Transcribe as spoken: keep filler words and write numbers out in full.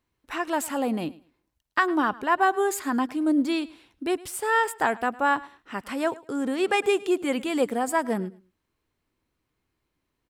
फाग्ला सालायनाय! आं माब्लाबाबो सानाखैमोन दि बे फिसा स्टार्टआपआ हाथाइआव ओरैबायदि गिदिर गेलेग्रा जागोन!